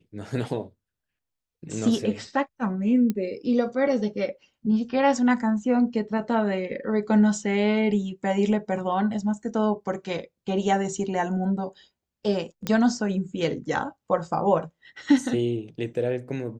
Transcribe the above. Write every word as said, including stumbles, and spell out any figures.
No, no, no Sí, sé. exactamente. Y lo peor es de que ni siquiera es una canción que trata de reconocer y pedirle perdón, es más que todo porque quería decirle al mundo, eh, yo no soy infiel ya, por favor. Sí, literal como